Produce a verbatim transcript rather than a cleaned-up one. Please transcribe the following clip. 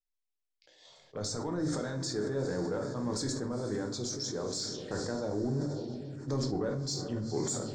La segona diferència té a veure amb el sistema d'aliances socials que cada un dels governs impulsa.